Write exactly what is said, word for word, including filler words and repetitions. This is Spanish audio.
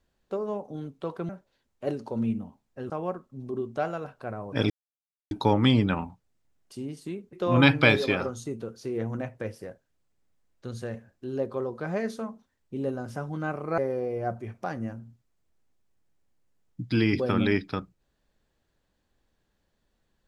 todo un toque, el comino, el sabor brutal a las El caraotas. comino, Sí, sí, todo una medio especia. marroncito, sí, es una especia. Entonces, le colocas eso y le lanzas una ra- de Apio España. Listo, Bueno, listo.